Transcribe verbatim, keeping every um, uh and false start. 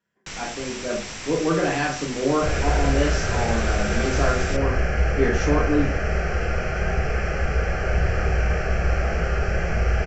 I think, uh, we're we're gonna have some more on this on, uh, the Midside Reform here shortly.